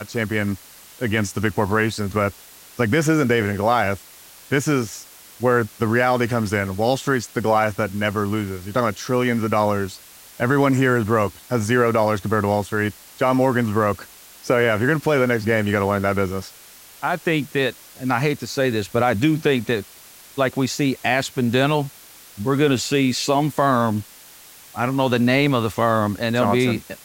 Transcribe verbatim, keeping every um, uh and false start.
champion against the big corporations, but like, this isn't David and Goliath. This is where the reality comes in. Wall Street's the Goliath that never loses. You're talking about trillions of dollars. Everyone here is broke, has zero dollars compared to Wall Street. John Morgan's broke. So yeah, if you're going to play the next game, you got to learn that business. I think that, and I hate to say this, but I do think that like we see Aspen Dental, we're going to see some firm, I don't know the name of the firm, and they'll Johnson. be